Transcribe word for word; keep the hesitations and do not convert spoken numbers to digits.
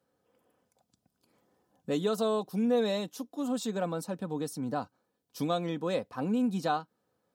네, 이어서 국내외 축구 소식을 한번 살펴보겠습니다. 중앙일보의 박린 기자.